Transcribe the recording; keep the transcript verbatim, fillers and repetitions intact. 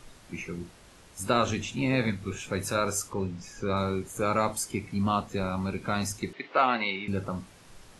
się zdarzyć, nie wiem, to szwajcarsko, arabskie klimaty, amerykańskie. Pytanie, ile tam